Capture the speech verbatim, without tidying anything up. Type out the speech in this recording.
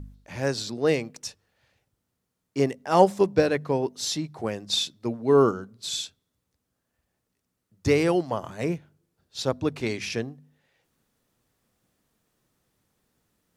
has linked in alphabetical sequence the words deomai, supplication,